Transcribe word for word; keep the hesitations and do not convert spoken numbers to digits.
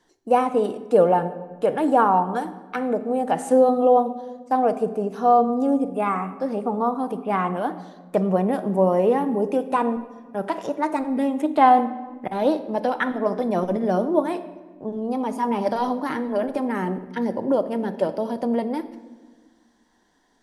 Da thì kiểu là kiểu nó giòn á, ăn được nguyên cả xương luôn. Xong rồi thịt thì thơm như thịt gà, tôi thấy còn ngon hơn thịt gà nữa. Chấm với nước với á, muối tiêu chanh, rồi cắt ít lá chanh lên phía trên. Đấy, mà tôi ăn một lần tôi nhớ đến lớn luôn ấy. Ừ, nhưng mà sau này thì tôi không có ăn nữa, nói chung là ăn thì cũng được nhưng mà kiểu tôi hơi tâm linh á.